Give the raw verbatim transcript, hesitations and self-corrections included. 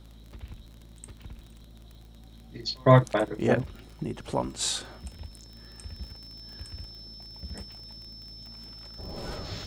These frog fiber. Yep, need the plants.